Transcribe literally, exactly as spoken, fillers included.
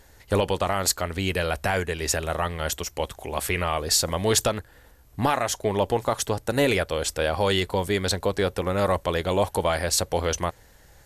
ja lopulta Ranskan viidellä täydellisellä rangaistuspotkulla finaalissa. Mä muistan marraskuun lopun kaksituhattaneljätoista ja H J K:n viimeisen kotiottelun Eurooppa-liigan lohkovaiheessa Pohjoismaa